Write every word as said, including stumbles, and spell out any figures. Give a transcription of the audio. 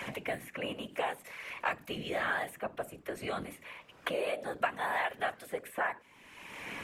prácticas clínicas, actividades, capacitaciones que nos van a dar datos exactos.